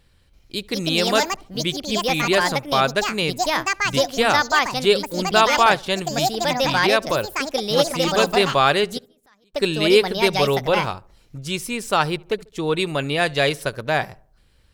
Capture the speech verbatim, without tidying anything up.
इक नियमत विकिपीडिया संपादक ने दिक्खेआ जे उं'दा भाशन विकिपीडिया पर मुसीबत दे बारे च इक लेख दे बरोबर हा जिसी साहित्यक चोरी मन्नेआ जाई सकदा ऐ।